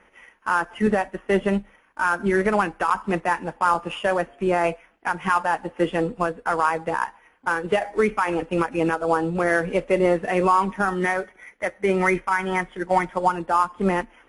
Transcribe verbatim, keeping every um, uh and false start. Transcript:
uh, to that decision. Uh, you're going to want to document that in the file to show S B A um, how that decision was arrived at. Uh, debt refinancing might be another one where if it is a long-term note that's being refinanced, you're going to want to document